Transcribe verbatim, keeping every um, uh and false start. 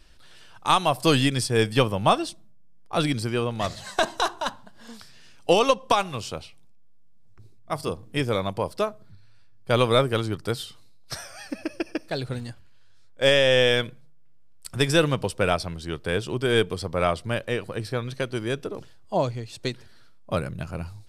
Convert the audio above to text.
Άμα αυτό γίνει σε δύο εβδομάδες, ας γίνει σε δύο εβδομάδες. Όλο πάνω σας. Αυτό. Ήθελα να πω αυτά. Καλό βράδυ, καλές γιορτές. Καλή χρονιά. Ε, δεν ξέρουμε πώς περάσαμε στις γιορτές, ούτε πώς θα περάσουμε. Έχεις κανονίσει κάτι το ιδιαίτερο? Όχι, όχι, σπίτι. Ωραία, μια χαρά.